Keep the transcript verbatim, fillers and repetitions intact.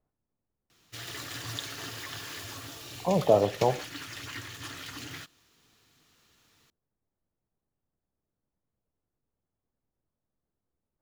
Oh, intéressant.